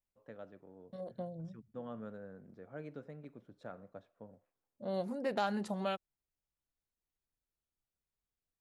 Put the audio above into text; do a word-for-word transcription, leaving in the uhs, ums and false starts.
같아가지고 어, 어. 같이 운동하면은 이제 활기도 생기고 좋지 않을까 싶어. 어, 근데 나는 정말